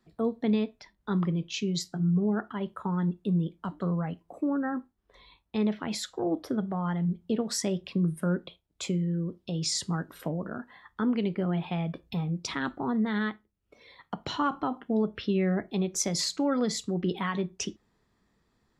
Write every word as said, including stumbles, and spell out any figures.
Open it. I'm going to choose the More icon in the upper right corner. And if I scroll to the bottom, it'll say Convert to a Smart Folder. I'm going to go ahead and tap on that. A pop-up will appear and it says Store List will be added to